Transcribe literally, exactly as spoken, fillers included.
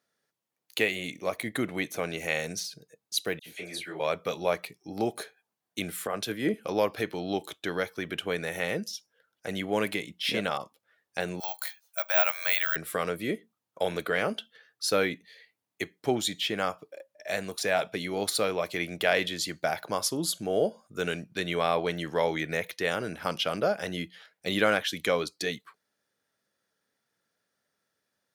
get you like a good width on your hands, spread your fingers real wide, but like look in front of you. A lot of people look directly between their hands, and you want to get your chin yep. up and look about a meter in front of you on the ground. So it pulls your chin up and looks out, but you also like it engages your back muscles more than than you are when you roll your neck down and hunch under, and you and you don't actually go as deep.